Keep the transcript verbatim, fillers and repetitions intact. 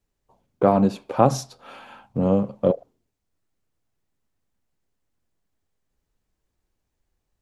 gar nicht passt. Ne? Äh,